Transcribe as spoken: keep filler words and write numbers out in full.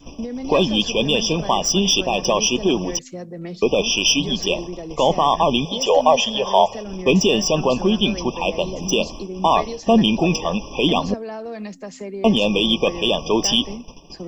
关于全面深化新时代教师队伍和的实施意见，稿发二零一九二十一号，文件相关规定出台本文件。二、单民工程培养目三年为一个培养周期。